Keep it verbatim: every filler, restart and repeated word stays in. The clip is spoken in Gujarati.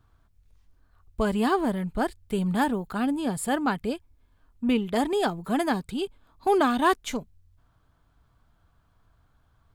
પર્યાવરણ પર તેમના રોકાણની અસર માટે બિલ્ડરની અવગણનાથી હું નારાજ છું.